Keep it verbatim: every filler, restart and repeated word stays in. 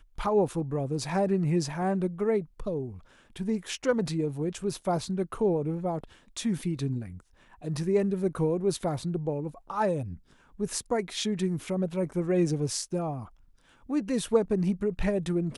powerful brothers had in his hand a great pole, to the extremity of which was fastened a cord of about two feet in length, and to the end of the cord was fastened a ball of iron, with spikes shooting from it like the rays of a star. With this weapon he prepared to